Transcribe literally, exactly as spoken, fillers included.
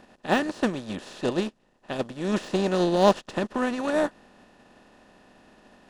Answer me, you silly. Have you seen a lost temper anywhere?